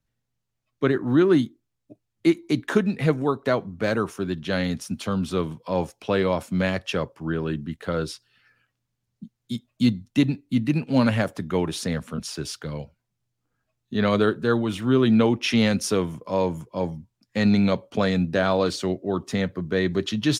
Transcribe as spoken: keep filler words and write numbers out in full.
but it really, it, it couldn't have worked out better for the Giants in terms of, of playoff matchup, really, because y- you didn't, you didn't want to have to go to San Francisco. You know, there, there was really no chance of, of, of ending up playing Dallas or, or Tampa Bay, but you just